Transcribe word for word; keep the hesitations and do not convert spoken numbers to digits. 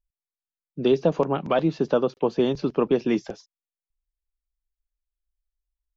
De esta forma, varios estados poseen sus propias listas.